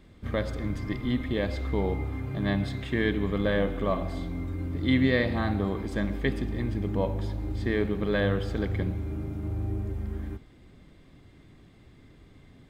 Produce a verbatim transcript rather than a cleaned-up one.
pressed into the E P S core and then secured with a layer of glass. The E V A handle is then fitted into the box, sealed with a layer of silicone.